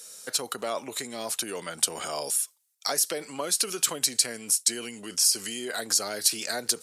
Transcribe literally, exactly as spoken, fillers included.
I talk about looking after your mental health. I spent most of the twenty tens dealing with severe anxiety and depression.